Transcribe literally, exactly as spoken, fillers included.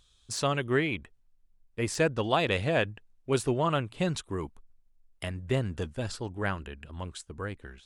The son agreed. They said the light ahead was the one on Kent's group, and then the vessel grounded amongst the breakers.